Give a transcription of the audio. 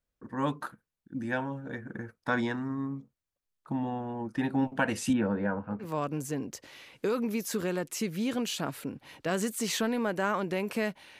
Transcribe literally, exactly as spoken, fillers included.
rock, digamos, es- está bien como, tiene como un parecido, digamos. Aunque- worden sind, irgendwie zu relativieren schaffen. Da sitze ich schon immer da und denke,